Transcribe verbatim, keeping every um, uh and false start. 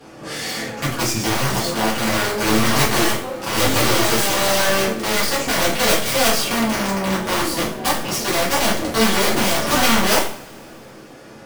Plus précisément, on se rend compte de la valorisation. Bien sûr, ça n'a pas la création de ce pas, puisque la terre est posée, mais à travers